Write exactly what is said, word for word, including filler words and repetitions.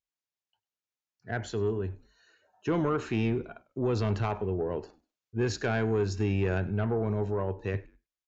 Absolutely. Joe Murphy was on top of the world. This guy was the uh, number one overall pick.